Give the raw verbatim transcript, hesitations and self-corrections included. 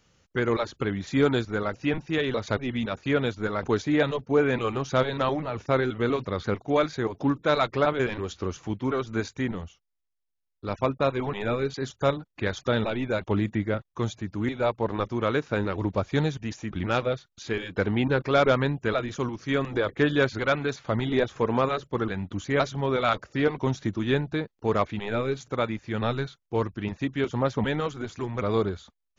Pero las previsiones de la ciencia y las adivinaciones de la poesía no pueden o no saben aún alzar el velo tras el cual se oculta la clave de nuestros futuros destinos. La falta de unidades es tal, que hasta en la vida política, constituida por naturaleza en agrupaciones disciplinadas, se determina claramente la disolución de aquellas grandes familias formadas por el entusiasmo de la acción constituyente, por afinidades tradicionales, por principios más o menos deslumbradores.